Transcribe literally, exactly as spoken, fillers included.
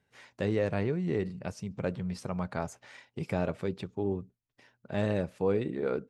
Daí era eu e ele, assim, pra administrar uma casa. E, cara, foi tipo. É, foi. Eu